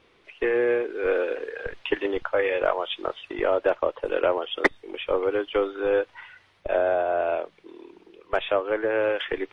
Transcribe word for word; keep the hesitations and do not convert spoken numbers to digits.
که کلینیک‌های روانشناسی یا دفاتر روانشناسی مشاوره جزء مشاغل خیلی